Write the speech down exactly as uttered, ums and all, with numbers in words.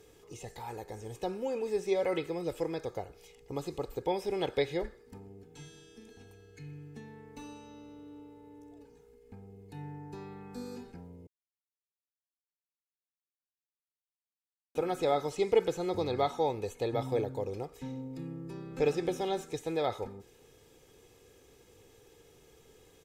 y se acaba la canción. Está muy muy sencilla. Ahora brinquemos la forma de tocar. Lo más importante, podemos hacer un arpegio. Hacia abajo, siempre empezando con el bajo donde está el bajo del acorde, ¿no? Pero siempre son las que están debajo.